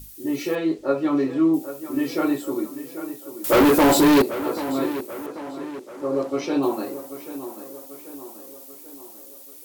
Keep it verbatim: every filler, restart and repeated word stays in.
Les chats aviant les zoos, les chats les souris. Venez foncer dans notre chaîne en air.